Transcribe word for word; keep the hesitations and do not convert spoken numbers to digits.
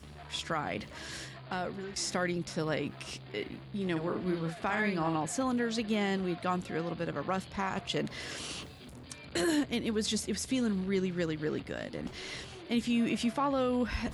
stride. Uh, really starting to like, you know, we're, we were firing on all cylinders again. We'd gone through a little bit of a rough patch, and and it was just, it was feeling really, really, really good. And and if you if you follow